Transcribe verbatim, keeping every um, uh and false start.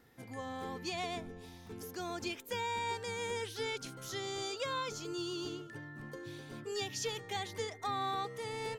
w głowie. W zgodzie chcemy żyć, w przyjaźni. Niech się każdy o tym